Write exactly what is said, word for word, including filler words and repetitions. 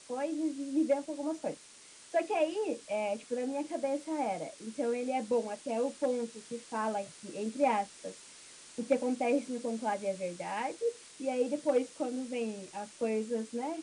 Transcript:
coisas e inventa algumas coisas. Só que aí, é, tipo, na minha cabeça era, então ele é bom até o ponto que fala, que, entre aspas, o que acontece no conclave é verdade, e aí depois, quando vem as coisas, né,